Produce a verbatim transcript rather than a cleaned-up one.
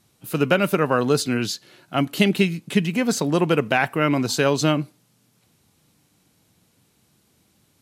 For the benefit of our listeners, um, Kim, could, could you give us a little bit of background on the Sail Zone?